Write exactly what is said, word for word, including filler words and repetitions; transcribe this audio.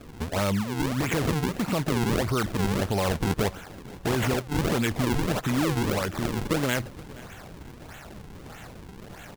Um, because this is something that I've heard from an awful lot of people, is that, listen, if you have to use the lights, you're still going to have to